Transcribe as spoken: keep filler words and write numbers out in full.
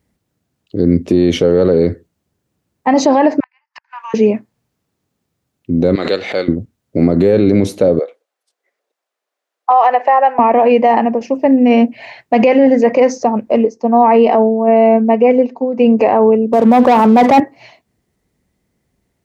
انتي شغالة ايه؟ انا شغاله في مجال التكنولوجيا. ده مجال حلو ومجال ليه مستقبل. اه انا فعلا مع الرأي ده. انا بشوف ان مجال الذكاء الصن- الاصطناعي او مجال الكودينج او البرمجة عامة